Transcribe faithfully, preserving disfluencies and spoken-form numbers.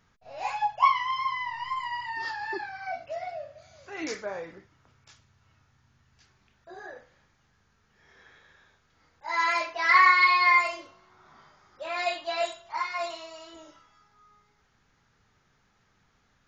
Sing it, baby.